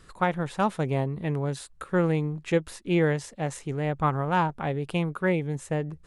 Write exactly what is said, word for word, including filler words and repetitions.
quite herself again, and was curling Jip's ears as he lay upon her lap, I became grave and said,